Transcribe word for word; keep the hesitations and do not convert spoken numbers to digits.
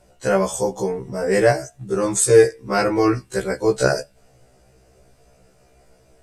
Trabajó con madera, bronce, mármol, terracota